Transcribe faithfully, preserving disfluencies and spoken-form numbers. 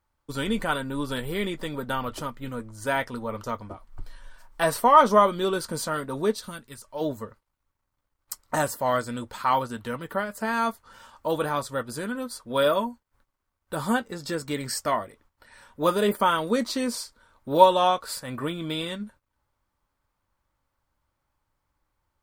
or any kind of news and hear anything with Donald Trump, you know exactly what I'm talking about. As far as Robert Mueller is concerned, the witch hunt is over. As far as the new powers the Democrats have over the House of Representatives, well, the hunt is just getting started. Whether they find witches, warlocks, and green men,